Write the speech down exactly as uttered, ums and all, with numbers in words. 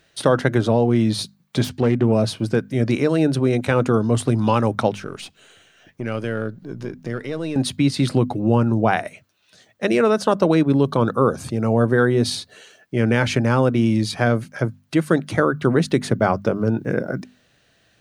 Star Trek has always displayed to us was that, you know, the aliens we encounter are mostly monocultures. You know, their their alien species look one way. And, you know, that's not the way we look on Earth. You know, our various, you know, nationalities have have different characteristics about them. And uh,